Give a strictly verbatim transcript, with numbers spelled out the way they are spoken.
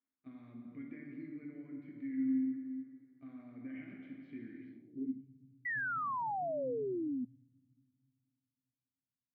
Um, but then he went on to do uh, the Hatchet series, which